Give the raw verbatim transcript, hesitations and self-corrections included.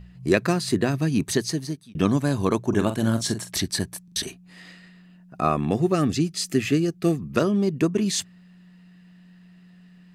jaká si dávají předsevzetí do nového roku devatenáct set třicet tři. A mohu vám říct, že je to velmi dobrý způsob.